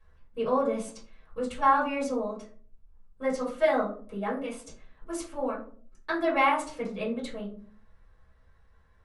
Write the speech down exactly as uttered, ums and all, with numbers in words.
The oldest was twelve years old. Little Phil, the youngest, was four, and the rest fitted in between.